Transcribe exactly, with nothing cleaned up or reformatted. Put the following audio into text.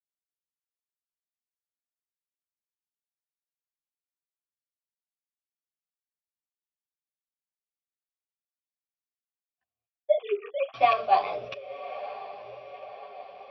Down button.